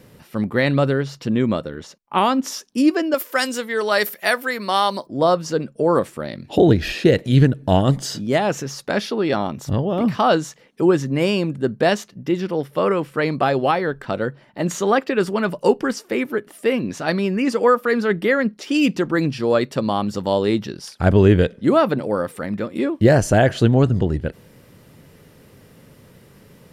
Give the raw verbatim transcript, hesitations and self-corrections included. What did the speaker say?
From grandmothers to new mothers, aunts, even the friends of your life, every mom loves an Aura frame. Holy shit, even aunts? Yes, especially aunts. Oh, wow. Because it was named the best digital photo frame by Wirecutter and selected as one of Oprah's favorite things. I mean, these Aura frames are guaranteed to bring joy to moms of all ages. I believe it. You have an Aura frame, don't you? Yes, I actually more than believe it.